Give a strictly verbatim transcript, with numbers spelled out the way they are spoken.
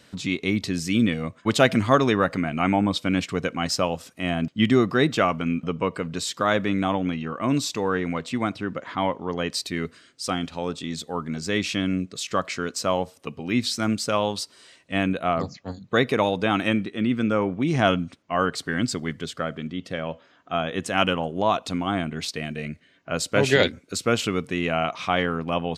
A to Xenu, which I can heartily recommend. I'm almost finished with it myself. And you do a great job in the book of describing not only your own story and what you went through, but how it relates to Scientology's organization, the structure itself, the beliefs themselves, and uh, right. break it all down. And, and even though we had our experience that we've described in detail, uh, it's added a lot to my understanding, especially, oh, especially with the uh, higher level